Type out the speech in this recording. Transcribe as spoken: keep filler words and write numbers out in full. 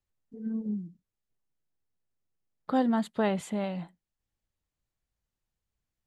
Mm, ¿Cuál más puede ser?